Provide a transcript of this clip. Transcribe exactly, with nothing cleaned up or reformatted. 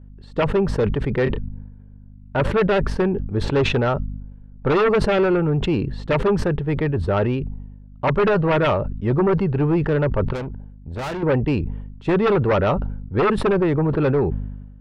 stuffing certificate, అఫ్లటాక్సిన్ విశ్లేషణ, ప్రయోగశాలల నుంచి stuffing certificate జారీ, అపెడా ద్వారా ఎగుమతి ధృవీకరణ పత్రం జారీ వంటి చర్యల ద్వారా వేరుశనగ ఎగుమతులను